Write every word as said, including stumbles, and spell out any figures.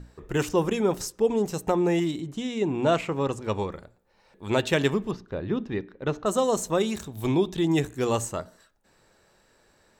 Пришло время вспомнить основные идеи нашего разговора. В начале выпуска Людвиг рассказал о своих внутренних голосах.